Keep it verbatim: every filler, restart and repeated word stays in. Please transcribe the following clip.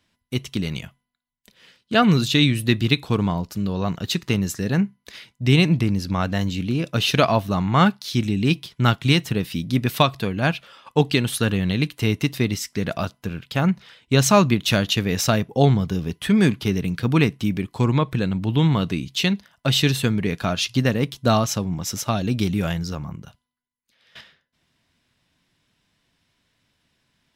etkileniyor. Yalnızca yüzde biri koruma altında olan açık denizlerin derin deniz madenciliği, aşırı avlanma, kirlilik, nakliye trafiği gibi faktörler okyanuslara yönelik tehdit ve riskleri arttırırken yasal bir çerçeveye sahip olmadığı ve tüm ülkelerin kabul ettiği bir koruma planı bulunmadığı için aşırı sömürüye karşı giderek daha savunmasız hale geliyor aynı zamanda.